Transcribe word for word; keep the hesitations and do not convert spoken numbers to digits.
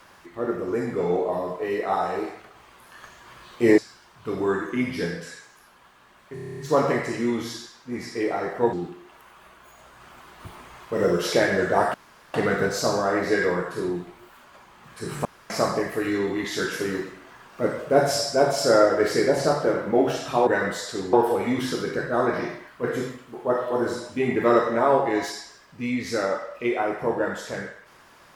Part of the lingo of A I is the word agent. It's one thing to use these A I programs, whatever, scan your document and summarize it, or to to find something for you, research for you. But that's, that's uh, they say, that's not the most programs to powerful use of the technology. What, you, what, what is being developed now is these uh, A I programs can